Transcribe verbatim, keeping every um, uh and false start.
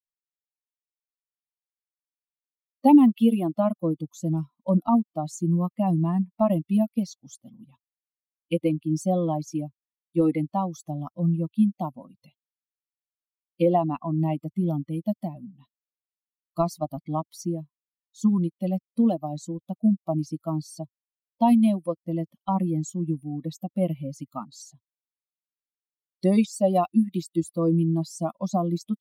Tämän kirjan tarkoituksena on auttaa sinua käymään parempia keskusteluja, etenkin sellaisia, joiden taustalla on jokin tavoite. Elämä on näitä tilanteita täynnä. Kasvatat lapsia, suunnittelet tulevaisuutta kumppanisi kanssa tai neuvottelet arjen sujuvuudesta perheesi kanssa. Töissä ja yhdistystoiminnassa osallistut